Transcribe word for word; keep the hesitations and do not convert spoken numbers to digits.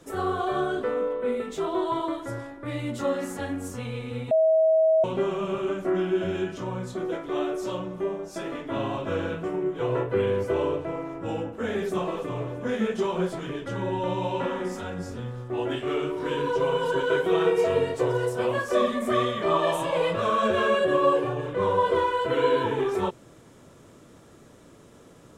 Salute, rejoice, rejoice and sing. All earth rejoice with a gladsome voice, sing hallelujah, praise the Lord, oh praise the Lord. Rejoice, rejoice and sing. All the earth rejoice with a gladsome voice, now sing we hallelujah, praise the Lord.